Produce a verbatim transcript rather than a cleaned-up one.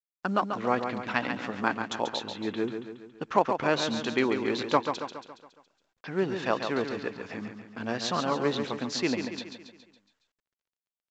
I'm not the right companion for a man who talks as you do. The proper person to be with you is a doctor. I really felt irritated with him, and I saw no reason for concealing it.